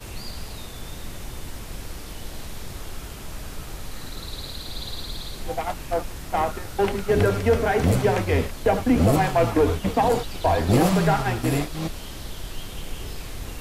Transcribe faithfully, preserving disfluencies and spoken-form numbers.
In der vierunddreißigjährige, der fliegt noch einmal durch. Die Faustball, die hat er gar eingelegt.